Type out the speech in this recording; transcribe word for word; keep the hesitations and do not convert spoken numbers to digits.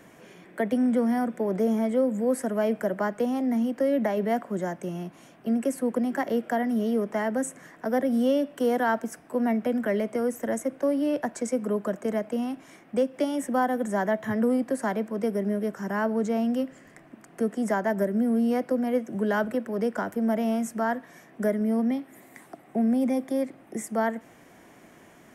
Cutting जो है और पौधे हैं जो वो सर्वाइव कर पाते हैं, नहीं तो ये डाई बैक हो जाते हैं। इनके सूखने का एक कारण यही होता है। बस अगर ये केयर आप इसको मेंटेन कर लेते हो इस तरह से तो ये अच्छे से ग्रो करते रहते हैं। देखते हैं इस बार अगर ज़्यादा ठंड हुई तो सारे पौधे गर्मियों के ख़राब हो जाएंगे, क्योंकि ज़्यादा गर्मी हुई है तो मेरे गुलाब के पौधे काफ़ी मरे हैं इस बार गर्मियों में। उम्मीद है कि इस बार